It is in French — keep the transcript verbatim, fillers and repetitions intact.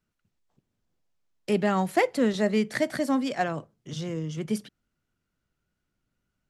Eh ben en fait, euh, j'avais très très envie. Alors, je, je vais t'expliquer.